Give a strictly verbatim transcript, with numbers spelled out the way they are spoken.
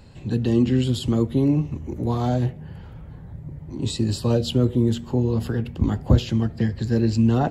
the dangers of smoking, why you see the slide smoking is cool. I forgot to put my question mark there because that is not